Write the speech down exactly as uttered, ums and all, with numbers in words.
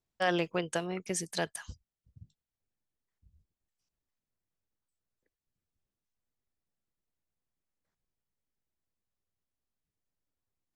Dale, cuéntame de qué se trata.